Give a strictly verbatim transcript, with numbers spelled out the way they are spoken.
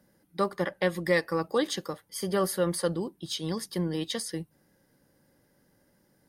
Доктор Ф Г Колокольчиков сидел в своем саду и чинил стенные часы.